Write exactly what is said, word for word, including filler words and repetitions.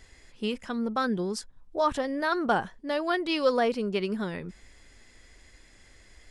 Here come the bundles. What a number! No wonder you were late in getting home.